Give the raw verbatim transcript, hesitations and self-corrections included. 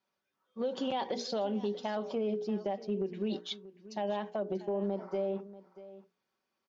Looking at the sun, he calculated that he would reach Tarafa before midday.